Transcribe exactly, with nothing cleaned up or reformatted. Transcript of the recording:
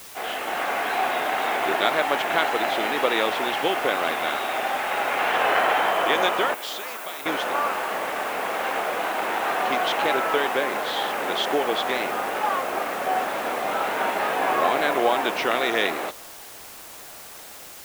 Did not have much confidence in anybody else in his bullpen right now. In the dirt, saved by Houston. Keeps Kent at third base in a scoreless game. One and one to Charlie Hayes.